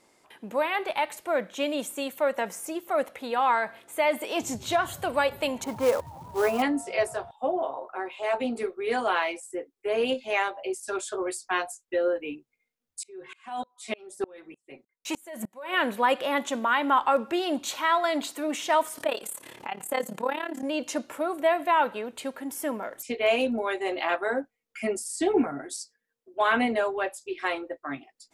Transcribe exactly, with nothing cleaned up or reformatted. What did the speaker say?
Brand expert Ginny Seaforth of Seaforth P R says it's just the right thing to do. Brands as a whole are having to realize that they have a social responsibility to help change the way we think. She says brands like Aunt Jemima are being challenged through shelf space and says brands need to prove their value to consumers. Today, more than ever, consumers want to know what's behind the brand.